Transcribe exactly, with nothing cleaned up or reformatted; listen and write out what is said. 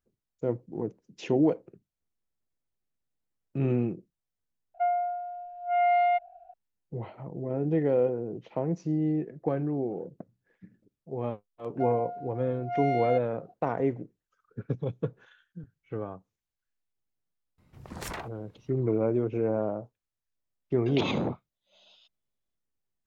那我求稳。嗯，我我这个长期关注我我我们中国的大 A 股，是吧？嗯、呃，心得就是挺有意思的。